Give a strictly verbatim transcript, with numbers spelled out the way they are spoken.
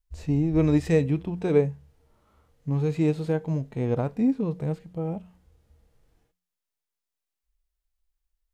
Sí, bueno, dice YouTube T V. No sé si eso sea como que gratis o tengas que pagar.